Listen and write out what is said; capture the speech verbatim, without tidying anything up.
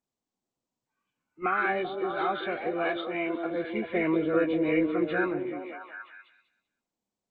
Mies is also a last name of a few families originating from Germany.